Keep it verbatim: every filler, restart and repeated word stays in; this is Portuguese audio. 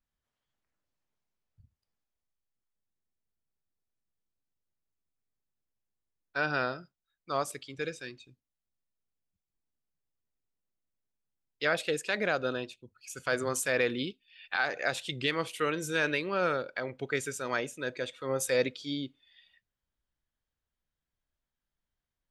Aham. Nossa, que interessante. E eu acho que é isso que agrada, né? Tipo, porque você faz uma série ali. a- Acho que Game of Thrones não é nenhuma. É um pouco a exceção a isso, né? Porque acho que foi uma série que.